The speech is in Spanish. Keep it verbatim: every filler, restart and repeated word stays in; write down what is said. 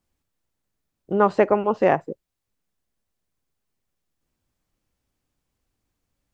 No sé cómo se hace.